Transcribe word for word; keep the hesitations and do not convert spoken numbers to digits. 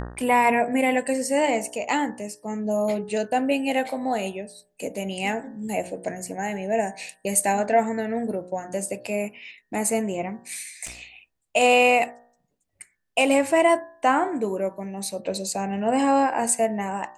Claro, mira, lo que sucede es que antes, cuando yo también era como ellos, que tenía un jefe por encima de mí, ¿verdad? Y estaba trabajando en un grupo antes de que me ascendieran, eh, el jefe era tan duro con nosotros, o sea, no nos dejaba hacer nada.